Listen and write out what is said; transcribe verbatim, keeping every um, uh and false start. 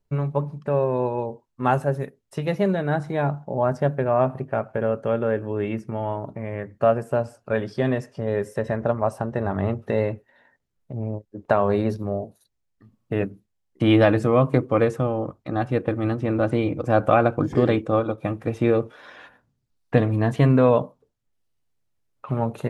un poquito más hacia, sigue siendo en Asia o Asia pegado a África, pero todo lo del budismo, eh, todas estas religiones que se centran bastante en la mente, eh, el taoísmo, eh, sí, dale, supongo que por eso en Asia terminan siendo así, o sea, toda la cultura y Sí. todo lo que han crecido termina siendo como que